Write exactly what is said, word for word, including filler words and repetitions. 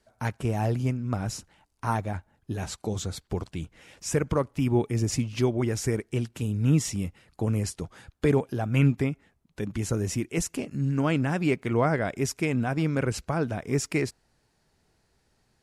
a que alguien más haga las cosas por ti. Ser proactivo es decir, yo voy a ser el que inicie con esto, pero la mente te empieza a decir, es que no hay nadie que lo haga, es que nadie me respalda, es que